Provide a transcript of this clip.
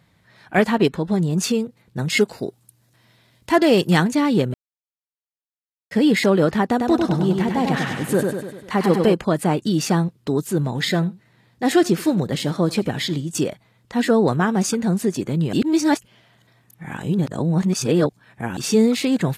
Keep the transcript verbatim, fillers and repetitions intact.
而她比婆婆年轻，能吃苦。她对娘家也没可以收留她，但不同意她带着孩子，她就被迫在异乡独自谋生。那说起父母的时候，却表示理解。她说：“我妈妈心疼自己的女儿，啊，与你的我那些有啊，心是一种。”